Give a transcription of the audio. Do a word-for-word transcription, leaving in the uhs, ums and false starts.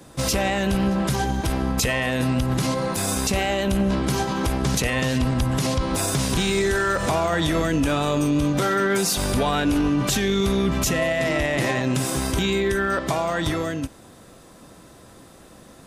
Ten, ten, ten, ten. Here are your numbers, one to ten. Here are your